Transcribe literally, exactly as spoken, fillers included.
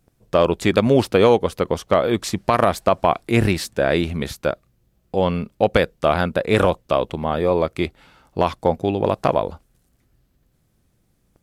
erottaudut siitä muusta joukosta, koska yksi paras tapa eristää ihmistä on opettaa häntä erottautumaan jollakin lahkoon kuuluvalla tavalla.